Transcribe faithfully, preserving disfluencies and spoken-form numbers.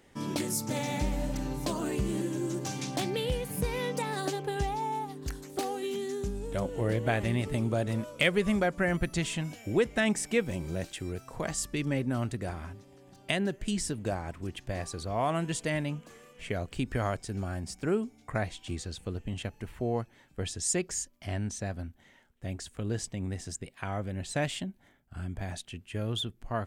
despair for you. Let me send down a prayer for you. Don't worry about anything, but in everything by prayer and petition, with thanksgiving, let your requests be made known to God. And the peace of God, which passes all understanding, shall keep your hearts and minds through Christ Jesus. Philippians chapter four, verses six and seven. Thanks for listening. This is the Hour of Intercession. I'm Pastor Joseph Parker.